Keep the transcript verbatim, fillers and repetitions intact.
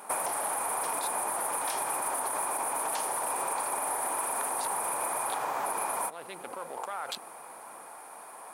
Well, I think the Purple Crocs